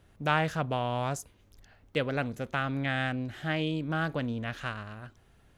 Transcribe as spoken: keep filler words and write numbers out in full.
ได้ค่ะบอสเดี๋ยววันหลังหนูจะตามงานให้มากกว่านี้นะคะ